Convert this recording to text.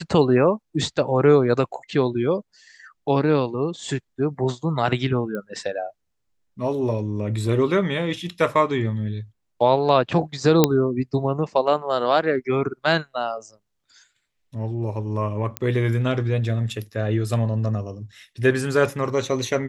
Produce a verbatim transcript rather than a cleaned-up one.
süt oluyor. Üstte Oreo ya da cookie oluyor. Oreo'lu, sütlü, buzlu nargile oluyor mesela. Allah Allah. Güzel oluyor mu ya? Hiç ilk defa duyuyorum öyle. Vallahi çok güzel oluyor. Bir dumanı falan var. Var ya görmen lazım. Allah Allah. Bak böyle dedin harbiden canım çekti. Ha. İyi o zaman ondan alalım. Bir de bizim zaten orada çalışan